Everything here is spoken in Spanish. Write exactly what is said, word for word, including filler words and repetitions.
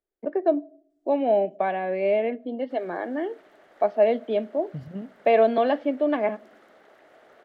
Creo que son como para ver el fin de semana, pasar el tiempo, Ujú. pero no la siento una gran